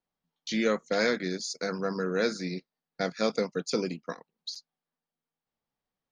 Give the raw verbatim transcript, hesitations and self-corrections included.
Geophagus and Ramirezi have health and fertility problems.